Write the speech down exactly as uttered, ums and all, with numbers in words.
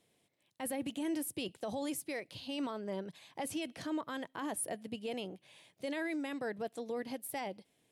As I began to speak, the Holy Spirit came on them as he had come on us at the beginning. Then I remembered what the Lord had said.